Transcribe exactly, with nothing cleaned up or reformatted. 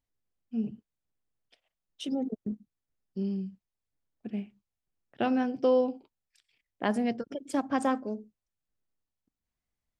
음, 취미는, 음, 그래. 그러면 또 나중에 또 캐치업 하자고.